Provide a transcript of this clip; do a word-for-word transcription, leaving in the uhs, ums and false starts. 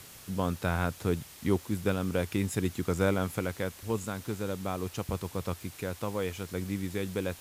van, tehát, hogy jó küzdelemre kényszerítjük az ellenfeleket, hozzánk közelebb álló csapatokat, akikkel tavaly esetleg Divízió egybe lett